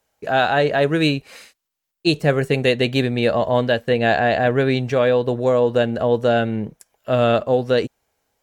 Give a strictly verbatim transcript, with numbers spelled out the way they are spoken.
I, I really eat everything that they're giving me on, on that thing. I, I really enjoy all the world and all the um, uh, all the